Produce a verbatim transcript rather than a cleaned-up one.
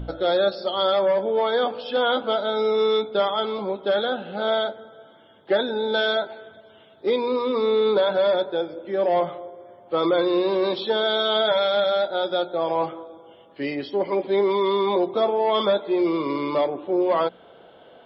يسعى وهو يخشى فأنت عنه تلهى كلا إنها تذكرة فمن شاء ذكره في صحف مكرمة مرفوعة.